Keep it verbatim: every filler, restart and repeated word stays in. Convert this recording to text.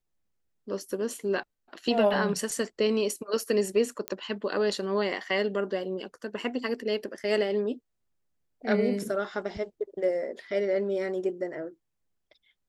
لوست بس لا. في بقى اه. مسلسل تاني اسمه لوست ان سبيس، كنت بحبه قوي عشان هو خيال برضو علمي اكتر. بحب الحاجات اللي هي بتبقى خيال علمي قوي امم. بصراحة. بحب ال- الخيال العلمي يعني جدا قوي.